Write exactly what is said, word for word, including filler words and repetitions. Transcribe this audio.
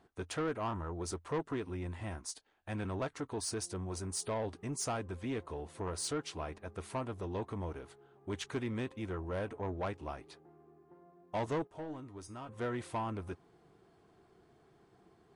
the turret armor was appropriately enhanced, and an electrical system was installed inside the vehicle for a searchlight at the front of the locomotive, which could emit either red or white light. Although Poland was not very fond of the